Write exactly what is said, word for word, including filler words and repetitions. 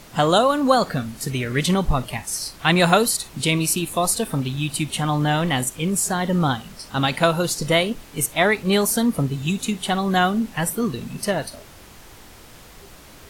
Hello and welcome to the Original Podcast. I'm your host, Jamie C. Foster from the YouTube channel known as Inside a Mind. And my co-host today is Eric Nielsen from the YouTube channel known as The Looney Turtle.